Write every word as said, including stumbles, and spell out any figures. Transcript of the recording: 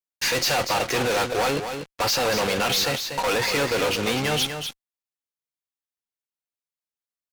fecha a partir de la cual pasa a denominarse Colegio de los Niños